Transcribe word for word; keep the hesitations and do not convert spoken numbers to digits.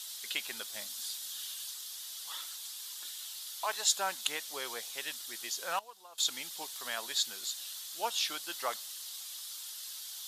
the kick in the pants. I just don't get where we're headed with this, and I would love some input from our listeners. What should the drug